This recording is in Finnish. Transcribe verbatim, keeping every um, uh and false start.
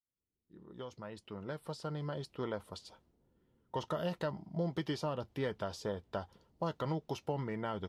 Jos mä istuin leffassa, niin mä istuin leffassa. Koska ehkä mun piti saada tietää se, että vaikka nukkus pommiin näytöksessä,